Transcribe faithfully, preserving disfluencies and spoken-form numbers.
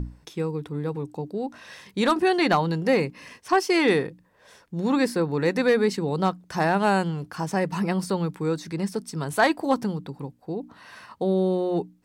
기억을 돌려볼 거고 이런 표현들이 나오는데 사실 모르겠어요. 뭐 레드벨벳이 워낙 다양한 가사의 방향성을 보여주긴 했었지만 사이코 같은 것도 그렇고 어,